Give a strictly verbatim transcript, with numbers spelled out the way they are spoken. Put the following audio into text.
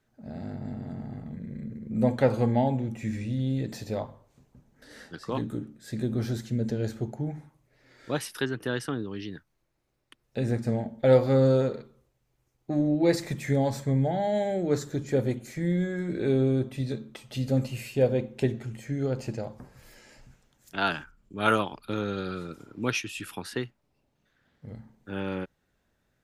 euh, d'encadrement, d'où tu vis, et cetera. C'est D'accord. quelque, c'est quelque chose qui m'intéresse beaucoup. Ouais, c'est très intéressant les origines. Exactement. Alors, euh, où est-ce que tu es en ce moment? Où est-ce que tu as vécu? Euh, tu tu t'identifies avec quelle culture, et cetera. Ah, bah alors, euh, moi je suis français. Ouais. Euh,